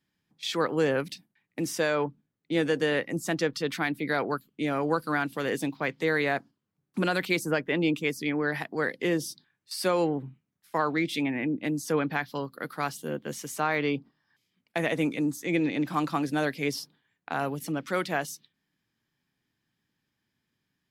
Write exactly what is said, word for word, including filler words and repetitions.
short-lived. And so, you know, the, the incentive to try and figure out work, you know, a workaround for that isn't quite there yet. But in other cases, like the Indian case, I mean, where where it is so far-reaching and, and, and so impactful across the, the society, I, I think in, in in Hong Kong is another case uh, with some of the protests.